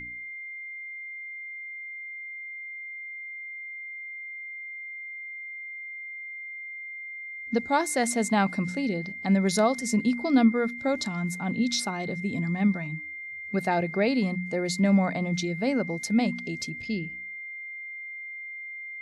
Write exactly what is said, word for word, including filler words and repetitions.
The process has now completed, and the result is an equal number of protons on each side of the inner membrane. Without a gradient, there is no more energy available to make A T P.